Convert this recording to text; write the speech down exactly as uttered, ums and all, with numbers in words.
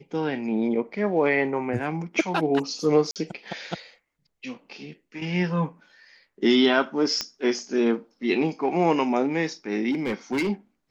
de niño, qué bueno, me da mucho gusto, no sé qué. Yo, qué pedo. Y ya, pues, este, bien incómodo, nomás me despedí, me fui.